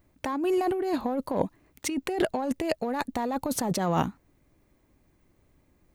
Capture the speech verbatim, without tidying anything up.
ᱛᱟᱢᱤᱞᱱᱟᱲᱩ ᱨᱮ ᱦᱚᱲ ᱠᱚ ᱪᱤᱛᱟᱹᱨ ᱚᱞᱛᱮ ᱚᱲᱟᱜ ᱛᱟᱞᱟ ᱠᱚ ᱥᱟᱡᱟᱣᱟ ᱾